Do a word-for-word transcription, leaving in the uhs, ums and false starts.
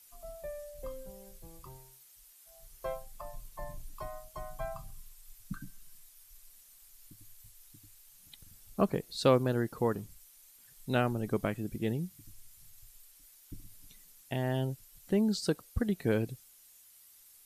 Okay, so I made a recording. Now I'm going to go back to the beginning. And things look pretty good